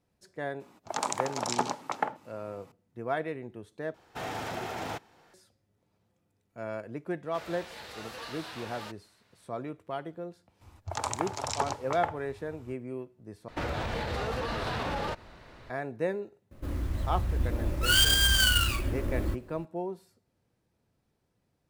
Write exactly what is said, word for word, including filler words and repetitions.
can then be uh, divided into steps, uh, liquid droplets, in which you have these solute particles, which on evaporation give you the solid, and then after condensation they can decompose